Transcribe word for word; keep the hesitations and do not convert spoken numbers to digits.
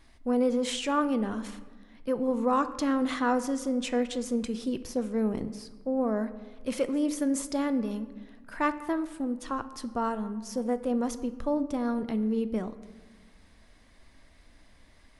When it is strong enough, it will rock down houses and churches into heaps of ruins, or, if it leaves them standing, crack them from top to bottom so that they must be pulled down and rebuilt.